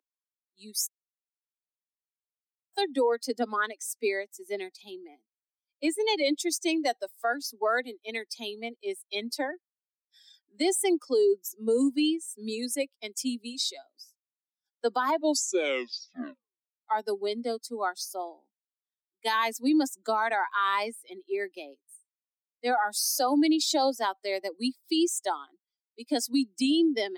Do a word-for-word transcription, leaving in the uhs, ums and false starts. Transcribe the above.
you see. The door to demonic spirits is entertainment. Isn't it interesting that the first word in entertainment is enter? This includes movies, music, and T V shows. The Bible says are the window to our soul. Guys, we must guard our eyes and ear gates. There are so many shows out there that we feast on because we deem them